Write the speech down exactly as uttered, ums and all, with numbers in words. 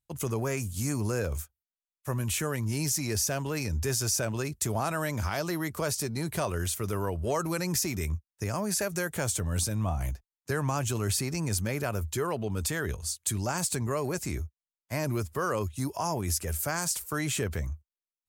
for the way you live. From ensuring easy assembly and disassembly to honoring highly requested new colors for their award-winning seating, they always have their customers in mind. Their modular seating is made out of durable materials to last and grow with you. And with Burrow, you always get fast, free shipping.